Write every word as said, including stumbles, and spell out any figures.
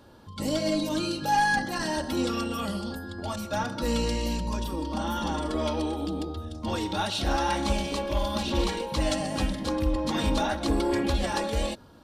èèyàn ibà dàbí ọlọ́run wọn ìbá pé kójò máa rọ̀ o wọn ìbá ṣàyè bọ́n ṣe fẹ́ wọn ìbá dórí ayé.